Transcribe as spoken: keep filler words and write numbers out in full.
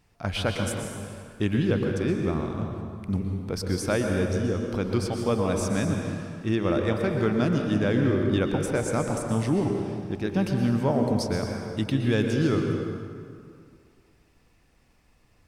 à chaque instant. Et lui, à côté, ben, non, parce que ça, il l'a dit à peu près deux cents fois dans la semaine. Et voilà. Et en fait, Goldman, il a, eu, il a pensé à ça parce qu'un jour, il y a quelqu'un qui est venu le voir en concert et qui lui a dit euh,